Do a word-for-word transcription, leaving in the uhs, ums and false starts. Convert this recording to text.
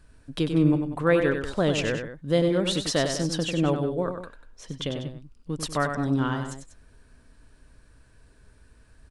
give me greater pleasure than your success in such a noble work, said Jane, with sparkling eyes.